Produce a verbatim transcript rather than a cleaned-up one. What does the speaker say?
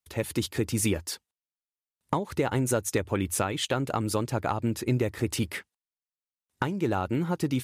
heftig kritisiert. Auch der Einsatz der Polizei stand am Sonntagabend in der Kritik. Eingeladen hatte die